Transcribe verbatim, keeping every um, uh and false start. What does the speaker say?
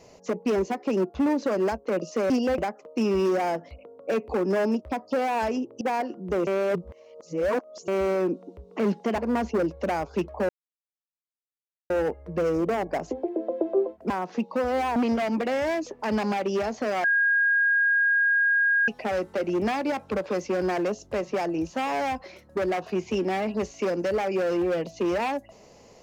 Se piensa que incluso es la tercera actividad económica que hay de, de, de el armas y el tráfico de drogas. Tráfico de Mi nombre es Ana María Ceballos, veterinaria profesional especializada de la Oficina de Gestión de la Biodiversidad